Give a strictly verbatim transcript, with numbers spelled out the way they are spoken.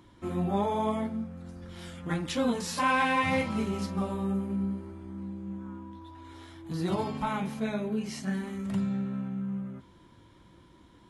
warm, ring true inside these bones. As the old pine fell we sang.